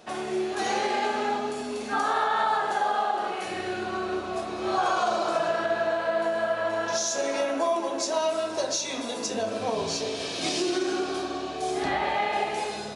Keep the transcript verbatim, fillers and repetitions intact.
That you lifted up, oh, say, you